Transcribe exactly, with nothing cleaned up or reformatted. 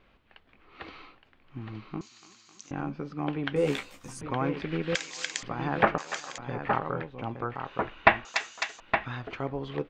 Mm-hmm. Yeah, this is gonna be big. It's going to be big. If I have trouble, okay, proper jumper. If I have troubles with